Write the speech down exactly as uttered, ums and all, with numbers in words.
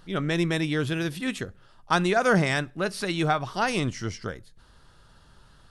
you know, many, many years into the future. On the other hand, let's say you have high interest rates.